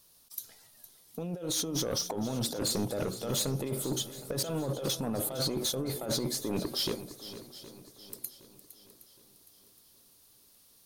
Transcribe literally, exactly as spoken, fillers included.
Un dels usos comuns dels interruptors centrífugs és en motors monofàsics o bifàsics d'inducció.